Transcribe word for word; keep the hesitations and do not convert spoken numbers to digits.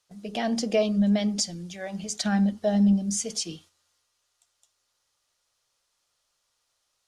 began to gain momentum during his time at Birmingham City.